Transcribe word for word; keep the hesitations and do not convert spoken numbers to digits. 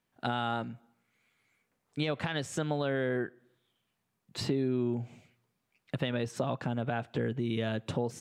Um, you know, kind of similar to, if anybody saw kind of after the uh, Tulsa